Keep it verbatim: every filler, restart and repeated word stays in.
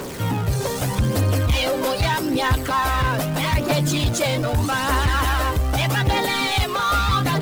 Ewo ya miaka, ya kechiche numba. Epagele mo